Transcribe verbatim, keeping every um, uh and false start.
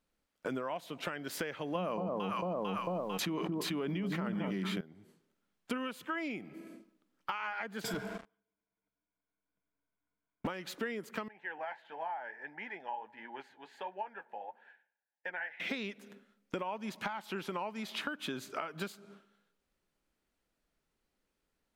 And they're also trying to say hello, hello, hello, hello to, to, to a new congregation through a screen. I, I just, my experience coming here last July and meeting all of you was, was so wonderful. And I hate that all these pastors and all these churches uh, just